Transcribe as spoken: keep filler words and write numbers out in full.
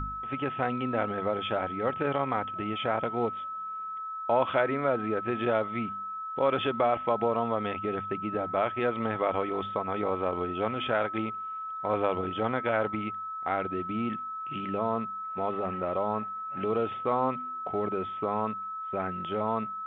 ترافیک سنگین در محور شهریار تهران محدوده شهر قدس. آخرین وضعیت جوی: بارش برف و باران و مه گرفتگی در برخی از محورهای استانهای آذربایجان شرقی، آذربایجان غربی، اردبیل، گیلان، مازندران، لرستان، کردستان، زنجان،